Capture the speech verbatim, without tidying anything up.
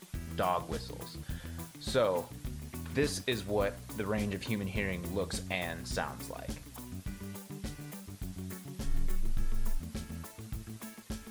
dog whistles. So this is what the range of human hearing looks and sounds like.